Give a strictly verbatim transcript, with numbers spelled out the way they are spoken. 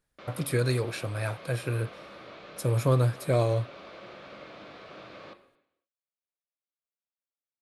不觉得有什么呀，但是怎么说呢，叫